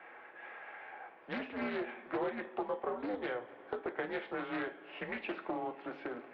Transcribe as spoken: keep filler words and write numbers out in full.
Если говорить по направлениям, это, конечно же, химическая отрасль,